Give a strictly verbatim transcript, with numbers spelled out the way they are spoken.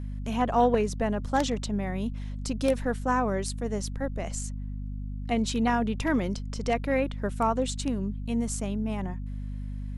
It had always been a pleasure to Mary to give her flowers for this purpose, and she now determined to decorate her father's tomb in the same manner.